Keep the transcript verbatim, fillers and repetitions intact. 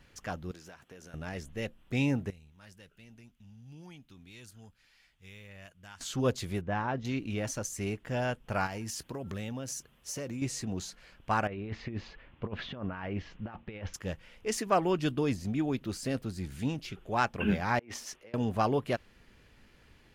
pescadores artesanais dependem, mas dependem muito mesmo é, da sua atividade, e essa seca traz problemas seríssimos para esses profissionais da pesca. Esse valor de dois mil oitocentos e vinte e quatro reais é um valor que